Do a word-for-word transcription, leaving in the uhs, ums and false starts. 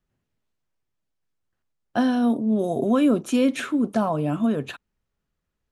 呃，我我有接触到，然后有尝